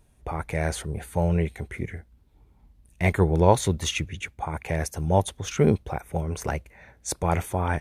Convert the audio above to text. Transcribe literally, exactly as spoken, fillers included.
podcast from your phone or your computer. Anchor will also distribute your podcast to multiple streaming platforms like Spotify,